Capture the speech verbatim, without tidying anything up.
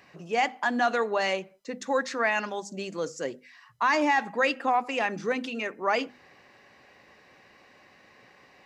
Yet another way to torture animals needlessly. I have great coffee. I'm drinking it right